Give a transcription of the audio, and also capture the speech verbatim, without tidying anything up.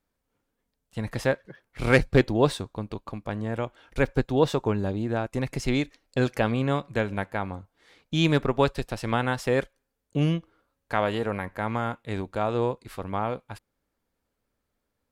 Tienes que ser respetuoso con tus compañeros, respetuoso con la vida. Tienes que seguir el camino del Nakama. Y me he propuesto esta semana ser un caballero Nakama educado y formal.